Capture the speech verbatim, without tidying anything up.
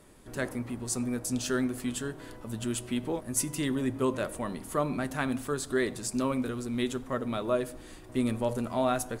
Protecting people, something that's ensuring the future of the Jewish people. And C T A really built that for me. From my time in first grade, just knowing that it was a major part of my life, being involved in all aspects